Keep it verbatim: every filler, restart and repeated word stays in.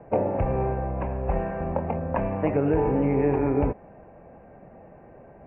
Think I'll listen to you.